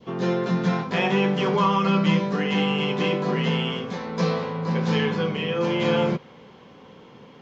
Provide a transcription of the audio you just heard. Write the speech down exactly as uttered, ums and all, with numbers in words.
And if you wanna be free, be free, 'cause there's a million